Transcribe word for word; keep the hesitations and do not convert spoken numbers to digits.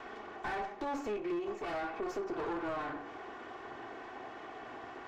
I have two siblings and I'm closer to the older one.